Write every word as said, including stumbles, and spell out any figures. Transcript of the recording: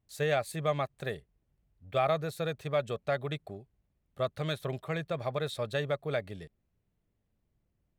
ସେ ଆସିବା ମାତ୍ରେ, ଦ୍ୱାରଦେଶରେ ଥିବା ଜୋତାଗୁଡ଼ିକୁ, ପ୍ରଥମେ ଶୃଙ୍ଖଳିତ ଭାବରେ ସଜାଇବାକୁ ଲାଗିଲେ ।